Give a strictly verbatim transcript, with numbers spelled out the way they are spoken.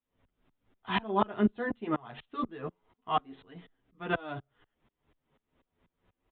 I had a lot of uncertainty in my life, still do, obviously, but uh,